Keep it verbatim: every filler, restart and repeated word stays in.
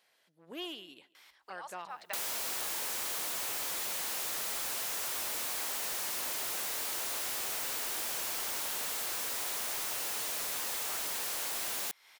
We, we are also God. Talked about